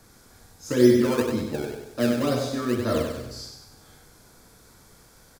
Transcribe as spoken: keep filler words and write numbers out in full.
Save your people, and bless your inheritance.